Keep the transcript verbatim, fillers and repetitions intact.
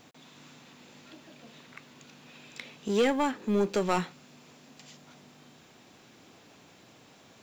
ева мутова